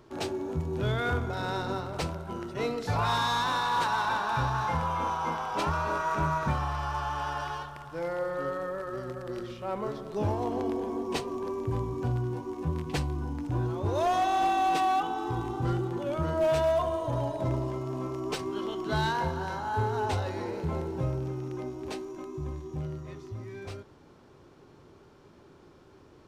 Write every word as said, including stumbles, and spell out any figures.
Summer's gone, and oh, the rose is dying. It's you.